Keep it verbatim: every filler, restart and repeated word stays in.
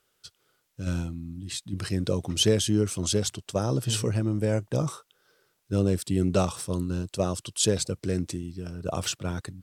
Um, die, die begint ook om zes uur. Van zes tot twaalf is voor hem een werkdag. Dan heeft hij een dag van uh, twaalf tot zes. Daar plant hij de, de afspraken